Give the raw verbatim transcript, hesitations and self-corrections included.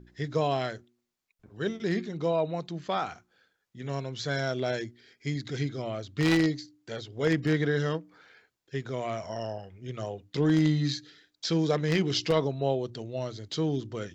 he guard really he can guard one through five. You know what I'm saying? Like he's he guards bigs that's way bigger than him. He guard um, you know, threes, twos. I mean, he would struggle more with the ones and twos, but